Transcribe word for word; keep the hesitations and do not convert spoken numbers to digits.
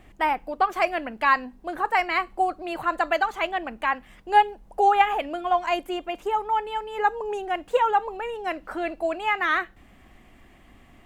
แต่กูต้องใช้เงินเหมือนกันมึงเข้าใจไหมกูมีความจำเป็นต้องใช้เงินเหมือนกันเงินกูยังเห็นมึงลงไอจีไปเที่ยวโน่นนี่นี่แล้วมึงมีเงินเที่ยวแล้วมึงไม่มีเงินคืนกูเนี่ยนะ